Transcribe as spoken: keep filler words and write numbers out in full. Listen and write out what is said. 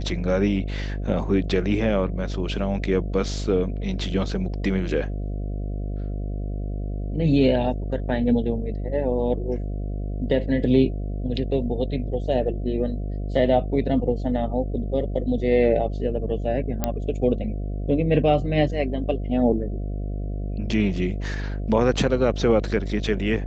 चिंगारी अ, हुई जली है, और मैं सोच रहा हूँ कि अब बस अ, इन चीज़ों से मुक्ति मिल जाए। नहीं, ये आप कर पाएंगे मुझे उम्मीद है। और डेफिनेटली मुझे तो बहुत ही भरोसा है, बल्कि इवन शायद आपको इतना भरोसा ना हो खुद पर पर मुझे आपसे ज़्यादा भरोसा है कि हाँ आप इसको छोड़ देंगे, क्योंकि मेरे पास में ऐसे एग्जांपल हैं ऑलरेडी। जी जी, बहुत अच्छा लगा आपसे बात करके। चलिए,